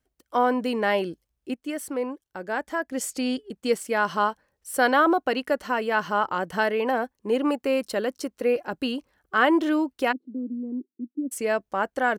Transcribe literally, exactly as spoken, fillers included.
on the नाइल् इत्यस्मिन् Agatha Christie इत्यस्याः सनामपरिकथायाः आधारेण निर्मिते चलच्चित्रे अपि आण्ड्रू क्याचडोरियन् इत्यस्य पात्रार्थं